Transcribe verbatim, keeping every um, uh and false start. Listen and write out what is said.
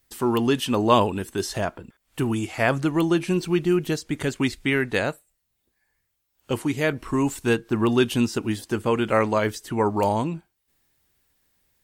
for religion alone if this happened. Do we have the religions we do just because we fear death? If we had proof that the religions that we've devoted our lives to are wrong,